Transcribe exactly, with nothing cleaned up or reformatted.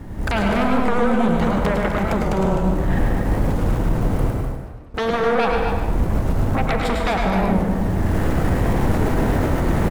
ก่อนหน้านี้ก็รู้เห็นทำตัวเป็นคนตัวเองไม่รู้แหละว่าเขาคิดแบบนั้น